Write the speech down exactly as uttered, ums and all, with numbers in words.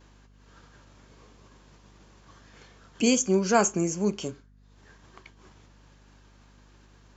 песни ужасные звуки